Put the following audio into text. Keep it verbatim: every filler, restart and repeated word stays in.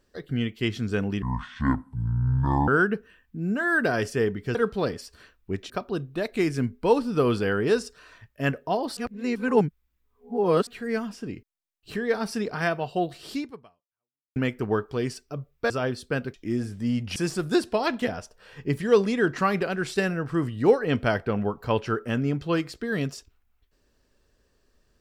communications and leadership nerd. Nerd, I say, because better place, which a couple of decades in both of those areas, and also was curiosity. Curiosity, I have a whole heap about. Make the workplace a better. I've spent is the gist of this podcast. If you're a leader trying to understand and improve your impact on work culture and the employee experience,